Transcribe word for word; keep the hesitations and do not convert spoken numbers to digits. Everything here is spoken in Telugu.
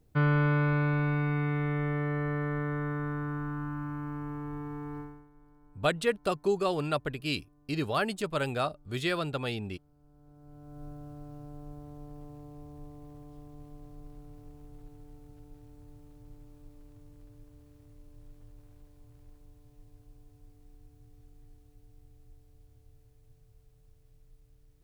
బడ్జెట్ తక్కువగా ఉన్నప్పటికీ ఇది వాణిజ్యపరంగా విజయవంతమైయింది.